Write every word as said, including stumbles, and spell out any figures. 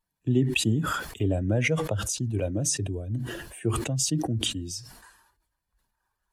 L'Épire et la majeure partie de la Macédoine furent ainsi conquises.